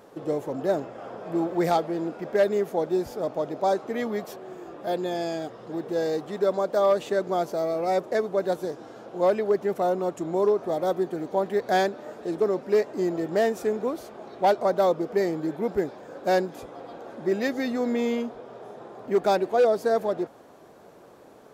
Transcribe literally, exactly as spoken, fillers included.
From them, we have been preparing for this uh, for the past three weeks, and uh, with uh, Gideon Matao, Shegun has arrived. Everybody has said we're only waiting for him tomorrow to arrive into the country, and he's going to play in the men's singles, while others will be playing in the grouping. And believe you me, you can recall yourself for the